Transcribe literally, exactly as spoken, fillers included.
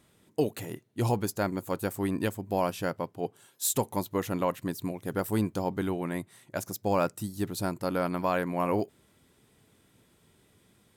okej, okay, jag har bestämt mig för att jag får, in, jag får bara köpa på Stockholmsbörsen large mid small cap. Jag får inte ha belåning. Jag ska spara tio procent av lönen varje månad. Och